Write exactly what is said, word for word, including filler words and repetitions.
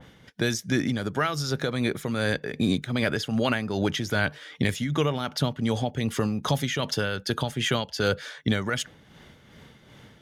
There's the, you know, the browsers are coming from a, coming at this from one angle, which is that, you know, if you've got a laptop and you're hopping from coffee shop to, to coffee shop to, you know, restaurant,